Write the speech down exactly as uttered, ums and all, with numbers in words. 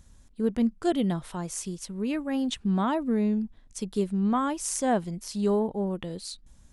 You had been good enough, I see, to rearrange my room to give my servants your orders.